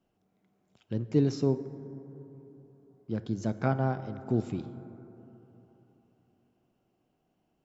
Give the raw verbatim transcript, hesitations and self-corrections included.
lentil soup, yakizakana, and kulfi.